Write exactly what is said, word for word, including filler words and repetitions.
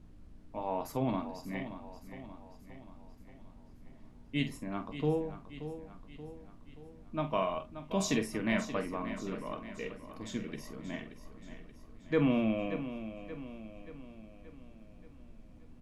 ああ、そうなんですね。いいですね。なんかと、なんか都市ですよね、やっぱりバンクーバーって都市部ですよね。でも、